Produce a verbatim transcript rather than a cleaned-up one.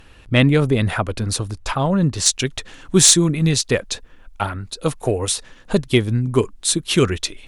Many of the inhabitants of the town and district were soon in his debt, and, of course, had given good security.